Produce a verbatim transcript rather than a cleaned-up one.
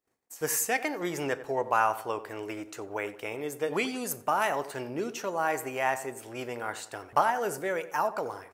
The second reason that poor bile flow can lead to weight gain is that we use bile to neutralize the acids leaving our stomach. Bile is very alkaline,